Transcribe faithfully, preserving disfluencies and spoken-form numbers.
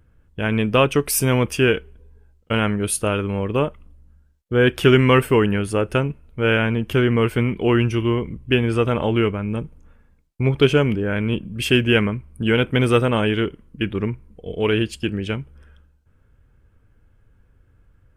Yani daha çok sinematiğe önem gösterdim orada. Ve Cillian Murphy oynuyor zaten. Ve yani Cillian Murphy'nin oyunculuğu beni zaten alıyor benden. Muhteşemdi yani, bir şey diyemem. Yönetmeni zaten ayrı bir durum. Oraya hiç girmeyeceğim.